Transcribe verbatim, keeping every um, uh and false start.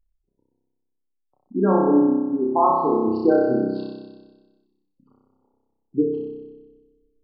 You know, the, the apostle discusses the